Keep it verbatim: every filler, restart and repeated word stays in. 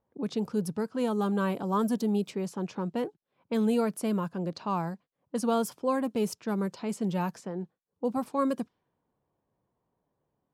which includes Berklee alumni Alonzo Demetrius on trumpet and Lior Tzemak on guitar, as well as Florida-based drummer Tyson Jackson, will perform at the